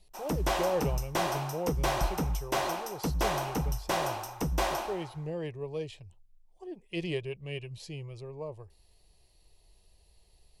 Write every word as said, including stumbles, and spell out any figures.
Playing guard on him even more than the signature was a little sting he'd been saying. The phrase married relation. What an idiot it made him seem as her lover.